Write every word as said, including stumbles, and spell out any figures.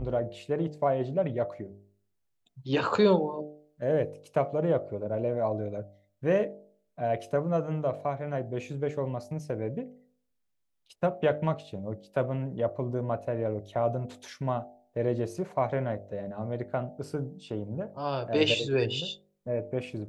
duran kişileri itfaiyeciler yakıyor. Yakıyor mu? Evet, kitapları yakıyorlar, aleve alıyorlar. Ve e, kitabın adının da Fahrenheit beş yüz beş olmasının sebebi kitap yakmak için. O kitabın yapıldığı materyal, o kağıdın tutuşma derecesi Fahrenheit'te, yani Amerikan ısı şeyinde. Aa, beş yüz beş. Evet, beş yüz